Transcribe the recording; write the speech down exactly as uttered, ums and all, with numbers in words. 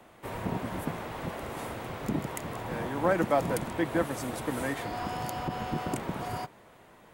Yeah, you're right about that big difference in discrimination.